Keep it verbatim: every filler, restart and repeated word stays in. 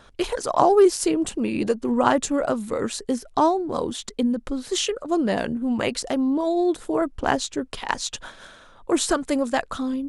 It has always seemed to me that the writer of verse is almost in the position of a man who makes a mold for a plaster cast, or something of that kind.